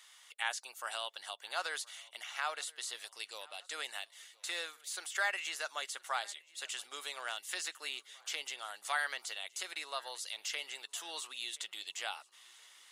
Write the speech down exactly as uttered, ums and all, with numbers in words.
asking for help and helping others, and how to specifically go about doing that, to some strategies that might surprise you, such as moving around physically, changing our environment and activity levels, and changing the tools we use to do the job.